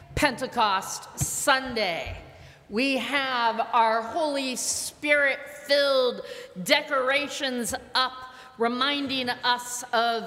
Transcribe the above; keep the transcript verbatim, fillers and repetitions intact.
Pentecost Sunday. We have our Holy Spirit-filled decorations up, reminding us of